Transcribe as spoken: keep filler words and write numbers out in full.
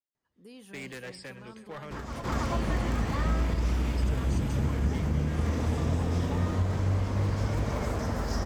Faded, I sent it at four hundred.